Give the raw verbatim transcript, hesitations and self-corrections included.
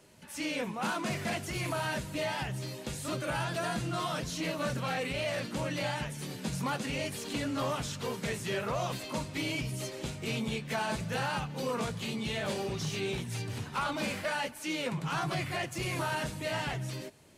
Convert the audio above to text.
Тим, а мы хотим опять с утра до ночи во дворе гулять, смотреть киношку, газировку пить и никогда уроки не учить. А мы хотим, а мы хотим опять